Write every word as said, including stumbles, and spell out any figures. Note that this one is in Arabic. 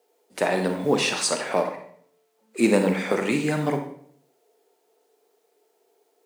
التعلم هو الشخص الحر. إذن الحرية مربوطة